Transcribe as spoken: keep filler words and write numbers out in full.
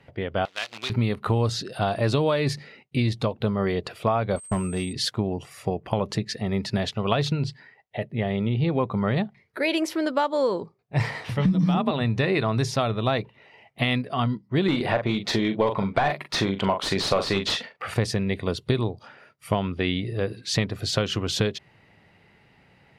Happy about that. And with me, of course, uh, as always, is Doctor Maria Taflaga from the School for Politics and International Relations at the A N U here. Welcome, Maria. Greetings from the bubble. From the bubble, indeed, on this side of the lake. And I'm really happy to welcome back to Democracy Sausage Professor Nicholas Biddle from the uh, Centre for Social Research.